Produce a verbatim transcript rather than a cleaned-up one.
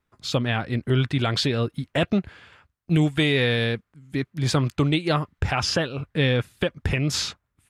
som er en øl, de lancerede i atten, nu vil, øh, vil ligesom donere per salg øh, fem pence